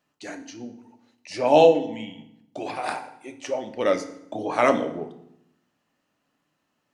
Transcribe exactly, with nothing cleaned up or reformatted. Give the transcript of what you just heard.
گنجور، جامی گوهر، یک جام پر از گوهرم آورد.